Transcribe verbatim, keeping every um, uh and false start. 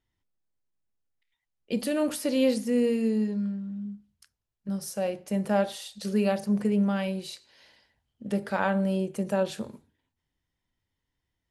E tu não gostarias de, não sei, tentares desligar-te um bocadinho mais da carne e tentares